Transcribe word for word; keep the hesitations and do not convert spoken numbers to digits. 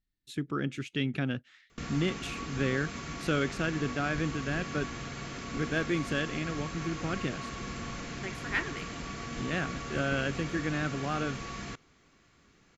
super interesting kind of niche there. So excited to dive into that. But with that being said, Anna, welcome to the podcast. Thanks for having me. Yeah, uh, I think you're going to have a lot of